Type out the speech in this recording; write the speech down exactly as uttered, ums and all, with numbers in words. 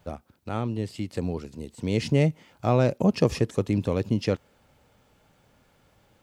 Tá, nám dnes síce môže znieť smiešne, ale o čo všetko týmto letničiarom